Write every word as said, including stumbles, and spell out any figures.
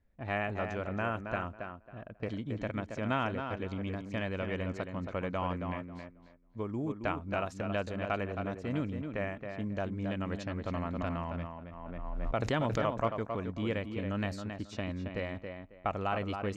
è la giornata eh, per internazionale per l'eliminazione della violenza contro le donne, voluta dall'Assemblea Generale delle Nazioni Unite fin dal millenovecentonovantanove. Partiamo però proprio col dire che non è sufficiente parlare di questa